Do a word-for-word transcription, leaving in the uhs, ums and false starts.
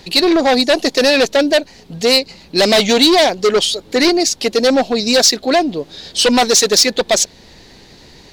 Quieren los habitantes tener el estándar de la mayoría de los trenes que tenemos hoy día circulando. Son más de setecientos pasajeros.